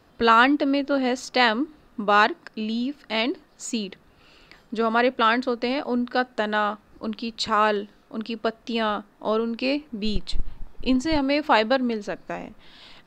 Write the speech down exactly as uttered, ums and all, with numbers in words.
Plant में तो है stem, bark, leaf and seed. जो हमारे प्लांट्स होते हैं उनका तना, उनकी छाल, उनकी पत्तियाँ और उनके बीज, इनसे हमें फाइबर मिल सकता है।